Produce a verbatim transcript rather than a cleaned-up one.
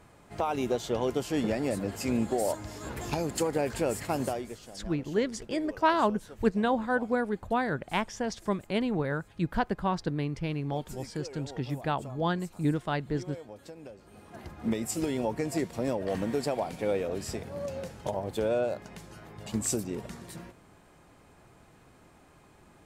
大理的时候都是远远的经过，还有坐在这看到一个神。Suite lives in the cloud with no hardware required, accessed from anywhere. You cut the cost of maintaining multiple systems because you've got one unified business. 我真的每一次录音，我跟自己朋友我们都在玩这个游戏，哦，我觉得挺刺激的。